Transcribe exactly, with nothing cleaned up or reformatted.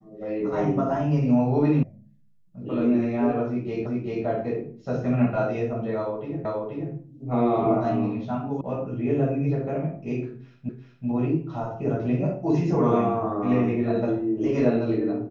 वही वही। बताएंगे नहीं, वो वो भी नहीं। उनको लगने हम्म, देंगे यार बस ये केक केक काट के सस्ते में निपटा दिए, समझेगा वो, ठीक है वो, ठीक है। तो बताएंगे नहीं हाँ शाम को, और रियल लगने के चक्कर में एक बोरी खाद की रख लेंगे, उसी से उड़वाएंगे, ले हाँ, लेके जा अंदर, वही लेके जा अंदर, लेके वही। जा।